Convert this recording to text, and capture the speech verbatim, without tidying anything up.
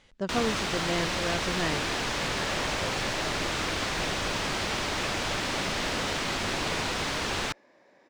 The phones have been manned throughout the night.